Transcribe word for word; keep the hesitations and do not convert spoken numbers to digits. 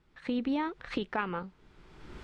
jibia, jicama.